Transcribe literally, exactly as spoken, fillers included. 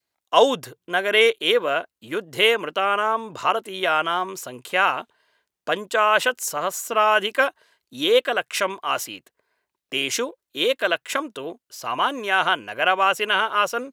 औध् नगरे एव युद्धे मृतानां भारतीयानां संख्या पञ्चाशत्सहस्राधिकएकलक्षम् आसीत्, तेषु एकलक्षं तु सामान्याः नगरवासिनः आसन्।